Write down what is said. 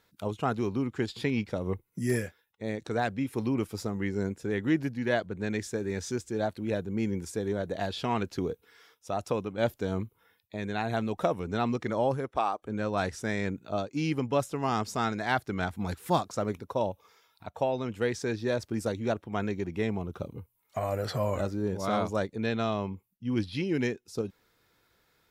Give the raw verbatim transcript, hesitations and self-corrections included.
I was trying to do a Ludacris Chingy cover. Yeah. And because I had beef for Luda for some reason. So they agreed to do that, but then they said they insisted after we had the meeting to say they had to add Shawnna to it. So I told them F them, and then I didn't have no cover. Then I'm looking at all hip hop, and they're like saying uh, Eve and Busta Rhymes signing the Aftermath. I'm like, fuck. So I make the call. I call him. Dre says yes, but he's like, you got to put my nigga The Game on the cover. Oh, that's hard. That's it. Wow. So I was like, and then um, you was G Unit, so